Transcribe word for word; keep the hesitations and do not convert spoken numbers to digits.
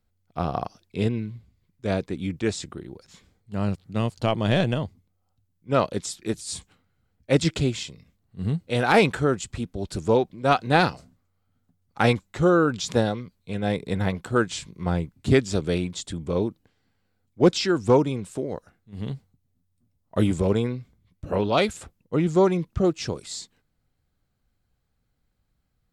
uh, in that that you disagree with? Not, not off the top of my head, no. No, it's it's education. Mm-hmm. And I encourage people to vote not now. I encourage them, and I and I encourage my kids of age to vote. What's your voting for? Mm-hmm. Are you voting pro-life or are you voting pro-choice?